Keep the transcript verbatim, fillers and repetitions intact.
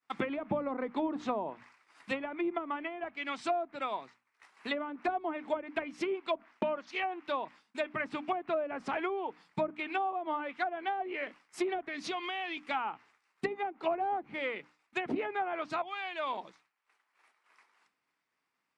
a pelear por los recursos. De la misma manera que nosotros levantamos el cuarenta y cinco por ciento del presupuesto de la salud, porque no vamos a dejar a nadie sin atención médica. Tengan coraje, defiendan a los abuelos.